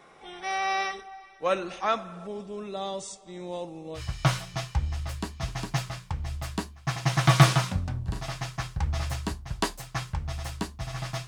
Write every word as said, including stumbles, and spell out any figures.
والحب ذو العصف والريحان.